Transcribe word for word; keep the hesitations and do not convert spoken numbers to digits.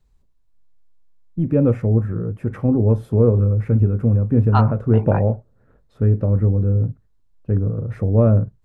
一边的手指去撑住我所有的身体的重量，并且呢还啊，特别明白。薄，所以导致我的这个手腕